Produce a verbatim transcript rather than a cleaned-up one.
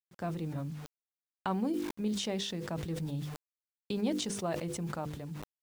века времен. А мы — мельчайшие капли в ней. И нет числа этим каплям.